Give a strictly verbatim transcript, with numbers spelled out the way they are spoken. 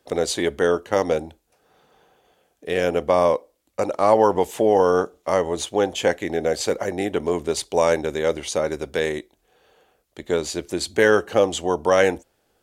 and I see a bear coming. And about an hour before, I was wind checking, and I said, I need to move this blind to the other side of the bait, because if this bear comes where Brian